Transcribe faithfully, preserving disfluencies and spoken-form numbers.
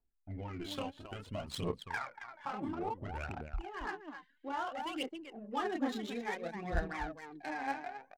I'm going into self-defense mode. So, so how do we work with that? Yeah. Well, I think, I think one of the questions you had was more around uh,